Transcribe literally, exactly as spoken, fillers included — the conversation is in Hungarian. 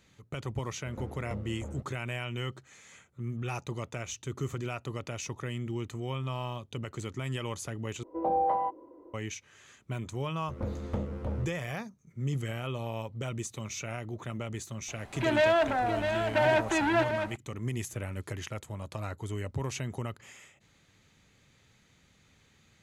Petro Poroshenko, korábbi ukrán elnök látogatást, külföldi látogatásokra indult volna, többek között Lengyelországba és az is ment volna, de mivel a belbiztonság, ukrán belbiztonság kiderítette, hogy Magyarország Orbán Viktor miniszterelnökkel is lett volna találkozója Poroshenkónak,